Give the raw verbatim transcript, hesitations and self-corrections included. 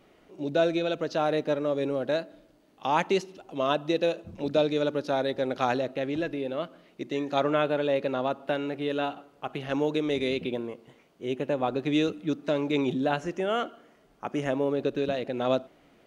මුදල් ගෙවලා ප්‍රචාරය කරනව වෙනුවට ආටිස්ට් මාධ්‍යයට මුදල් ගෙවලා ප්‍රචාරය කරන කාලයක් ඇවිල්ලා තියෙනවා. ඉතින් කරුණා කරලා ඒක නවත්තන්න කියලා අපි හැමෝගෙම මේක ඒක කියන්නේ ඒකට වගකිවිය යුත්තන්ගෙන් ඉල්ලා සිටිනවා. අපි හැමෝම එකතු වෙලා ඒක නවත්